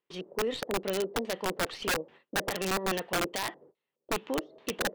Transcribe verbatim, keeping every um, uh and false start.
i cuirs en productes de confecció, determinant la qualitat, tipus i tractament.